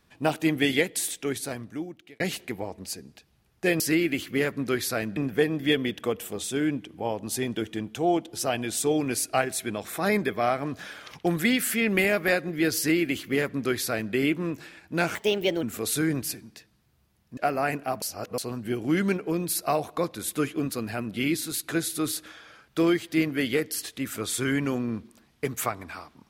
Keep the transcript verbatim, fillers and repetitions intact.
nachdem wir jetzt durch sein Blut gerecht geworden sind. Denn selig werden durch sein, wenn wir mit Gott versöhnt worden sind durch den Tod seines Sohnes, als wir noch Feinde waren. Um wie viel mehr werden wir selig werden durch sein Leben, nachdem wir nun versöhnt sind. Nicht allein ab, sondern wir rühmen uns auch Gottes durch unseren Herrn Jesus Christus, durch den wir jetzt die Versöhnung empfangen haben.